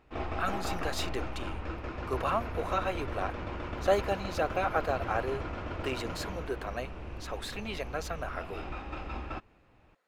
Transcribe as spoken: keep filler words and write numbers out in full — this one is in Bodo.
आं जिंगासिदों दि गोबां अखा हायोब्ला जायगानि जाग्रा आदार आरो दैजों सोमोन्दो थानाय सावस्रिनि जेंना जानो हागौ।